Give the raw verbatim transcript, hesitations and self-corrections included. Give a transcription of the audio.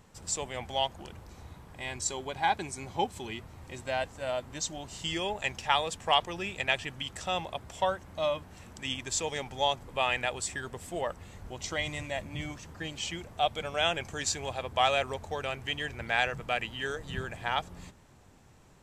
Sauvignon Blanc would. And so what happens, and hopefully, is that uh, this will heal and callus properly and actually become a part of the, the Sauvignon Blanc vine that was here before. We'll train in that new green shoot up and around, and pretty soon we'll have a bilateral cordon vineyard in the matter of about a year, year and a half.